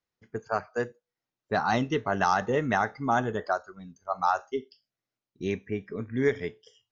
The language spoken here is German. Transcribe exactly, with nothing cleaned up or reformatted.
betrachtet, vereint die Ballade Merkmale der Gattungen Dramatik, Epik und Lyrik.